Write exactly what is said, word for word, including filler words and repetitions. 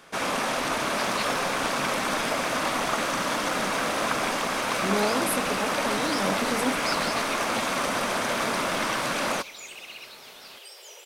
Nossa, que bacana.